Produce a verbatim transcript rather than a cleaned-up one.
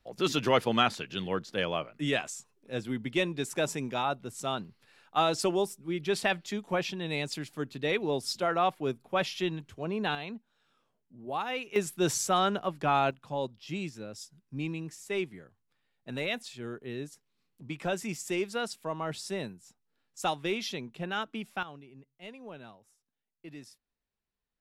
Well, this is a joyful message in Lord's Day eleven. Yes, as we begin discussing God the Son. Uh, so we'll we just have two question and answers for today. We'll start off with question twenty-nine. Why is the Son of God called Jesus, meaning Savior? And the answer is because he saves us from our sins. Salvation cannot be found in anyone else. It is